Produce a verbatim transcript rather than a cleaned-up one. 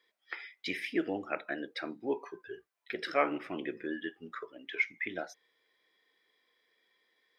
Die Vierung hat eine Tambourkuppel, getragen von gebildeten korinthischen Pilastern.